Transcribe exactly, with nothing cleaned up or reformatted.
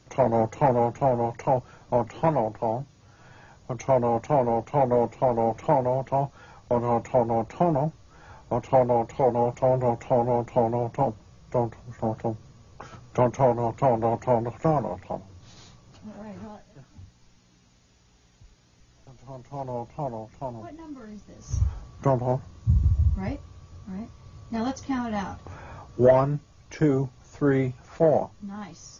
tunnel, tunnel, tunnel, tunnel, tunnel, tunnel, tunnel, tunnel, tunnel, tunnel, tunnel, tunnel, tunnel, tunnel, tunnel, tunnel, tunnel, tunnel, tunnel, tunnel, tunnel, tunnel, tunnel, tunnel, tunnel, tunnel, tunnel, tunnel. Tunnel, tunnel, tunnel. What number is this? Tunnel. Right, right. Now let's count it out. One, two, three, four. Nice.